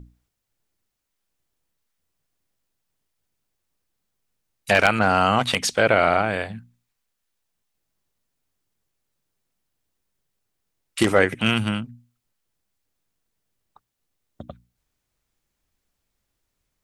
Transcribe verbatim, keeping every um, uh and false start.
Era não, tinha que esperar, é. Que vai. Uhum.